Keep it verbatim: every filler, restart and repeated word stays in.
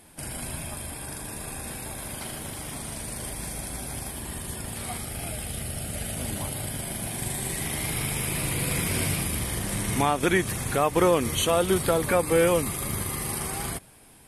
Madrid, cabrón, salud al campeón.